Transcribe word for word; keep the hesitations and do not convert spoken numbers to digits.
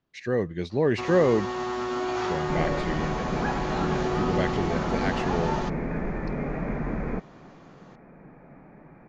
Strode, because Laurie Strode, going back to, if you go back to the, the actual